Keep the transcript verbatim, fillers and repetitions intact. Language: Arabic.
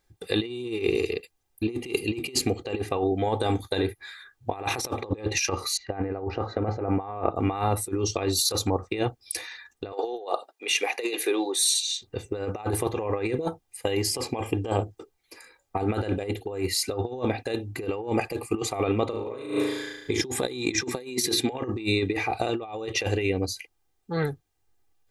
ليه ليه ليه كيس مختلفة ومواضع مختلفة، وعلى حسب طبيعة الشخص. يعني لو شخص مثلا معاه معاه فلوس وعايز يستثمر فيها، لو هو مش محتاج الفلوس ف- بعد فترة قريبة فيستثمر في الذهب على المدى البعيد كويس. لو هو محتاج لو هو محتاج فلوس على المدى القريب، يشوف أي يشوف أي استثمار بي- بيحقق له عوائد شهرية مثلا. مم.